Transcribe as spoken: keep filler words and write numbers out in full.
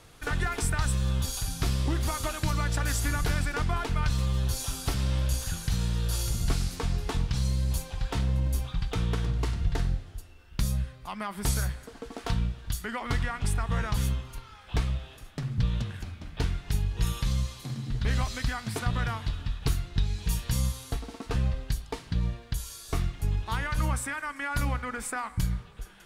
I'm have to say, big up the gangster, brother. Big up the gangster, brother. I don't know, say, I know me alone do the song.